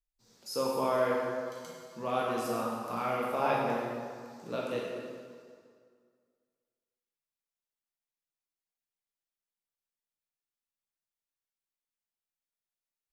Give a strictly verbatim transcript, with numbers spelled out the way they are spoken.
So far, Rod is on R five, man. Loved it.